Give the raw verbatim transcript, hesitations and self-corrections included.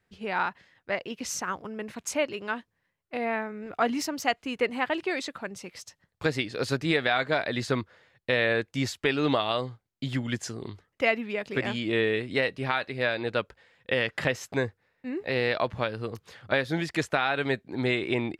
her, hvad, ikke sagn, men fortællinger, øh, og ligesom sat det i den her religiøse kontekst. Præcis, og så de her værker er ligesom, øh, de er spillet meget i juletiden. Det er de virkelig, Fordi, ja. Øh, ja, de har det her netop øh, kristne mm. øh, ophøjethed. Og jeg synes, vi skal starte med, med en